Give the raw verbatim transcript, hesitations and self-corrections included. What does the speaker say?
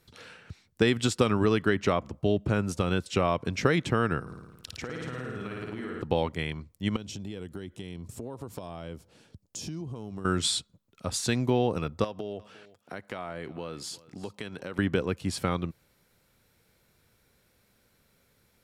they've just done a really great job. The bullpen's done its job. And Trey Turner, Trey Turner, the night that we were at the ball game, you mentioned he had a great game, four for five, two homers, a single and a double. That guy was looking every bit like he's found him.